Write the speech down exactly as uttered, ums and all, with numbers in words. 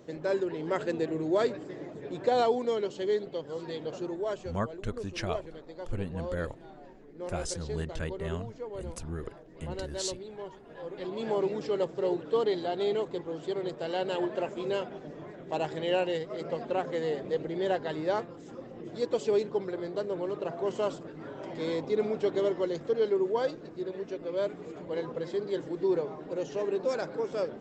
de una imagen del Uruguay y cada uno de los eventos donde los uruguayos. Mark took the chop, put it in a barrel, fastened the lid tight down, and threw it into the sea. El mismo orgullo de los productores laneros que producieron esta lana ultra fina para generar estos trajes de, de primera calidad. Y esto se va a ir complementando con otras cosas que tienen mucho que ver con la historia del Uruguay y tienen mucho que ver con el presente y el futuro. Pero sobre todas las cosas